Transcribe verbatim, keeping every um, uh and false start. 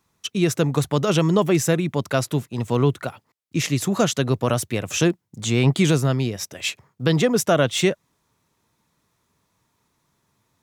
i jestem gospodarzem nowej serii podcastów Infoludka. Jeśli słuchasz tego po raz pierwszy, dzięki, że z nami jesteś. Będziemy starać się,